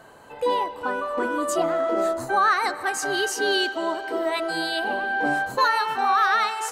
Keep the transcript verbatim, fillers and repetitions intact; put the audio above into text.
赶快回家，欢欢喜喜过个年，欢欢。